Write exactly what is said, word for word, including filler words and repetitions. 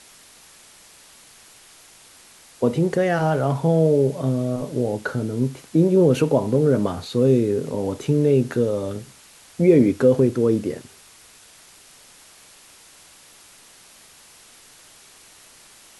我听歌呀，然后呃，我可能因因为我是广东人嘛，所以呃我听那个粤语歌会多一点。